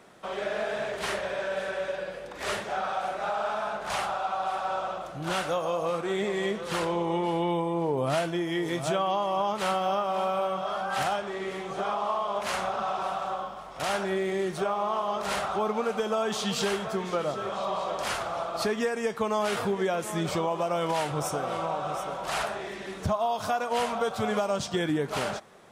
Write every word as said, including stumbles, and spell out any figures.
نداری تو علی جانم، علی جانم، علی جانم. قربون دلای شیشه ایتون برم. چه گریه کنای خوبی هستی شما برای امام حسین. تا آخر عمر بتونی براش گریه کن.